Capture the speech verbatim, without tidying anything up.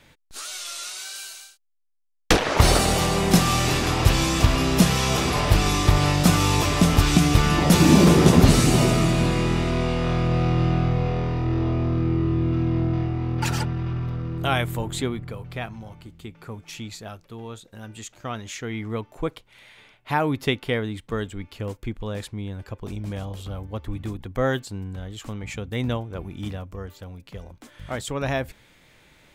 Alright folks, here we go. Captain Marky Kid Cochise Outdoors, and I'm just trying to show you real quick how we take care of these birds we kill. People ask me in a couple of emails, uh, what do we do with the birds, and I just want to make sure they know that we eat our birds and we kill them. Alright, so what I have